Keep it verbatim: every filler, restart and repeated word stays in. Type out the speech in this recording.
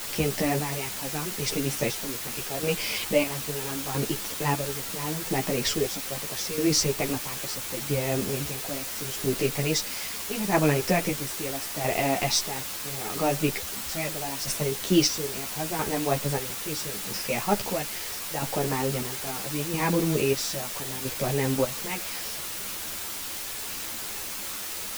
várják haza, és mi vissza is fogjuk nekik adni, de jelen pillanatban itt lábadozik nálunk, mert elég súlyosak voltak a sérülései, tegnap átesett egy, egy ilyen korrekciós műtéten is. Igazából annyi történt, hogy szilveszter este a gazdik saját bevallása szerint későn ért haza, nem volt az annyira későn, fél hatkor, de akkor már ugye ment az égi háború, és akkor már Viktor nem volt meg.